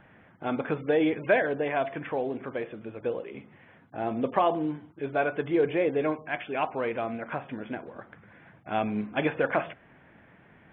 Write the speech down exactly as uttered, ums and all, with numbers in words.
um, because they there they have control and pervasive visibility. Um, the problem is that at the D O J, they don't actually operate on their customer's network. Um, I guess their customer